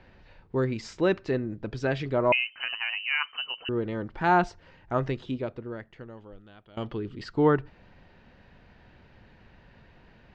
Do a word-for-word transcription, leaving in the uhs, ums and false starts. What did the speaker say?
where he slipped and the possession got all through an errant pass. I don't think he got the direct turnover on that, but I don't believe we scored.